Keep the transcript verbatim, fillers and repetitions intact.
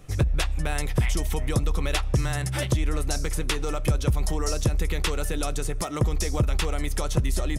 Bang bang, ciuffo biondo come Ratman. Giro lo snapback se vedo la pioggia, fanculo la gente che ancora si elogia. Se parlo con te guarda ancora mi scoccia. Di solito